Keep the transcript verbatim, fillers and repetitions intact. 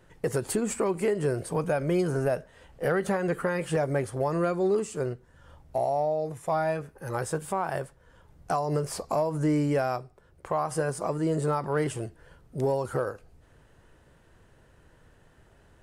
It's a two-stroke engine, so what that means is that every time the crankshaft makes one revolution, all the five, and I said five, elements of the uh, process of the engine operation will occur.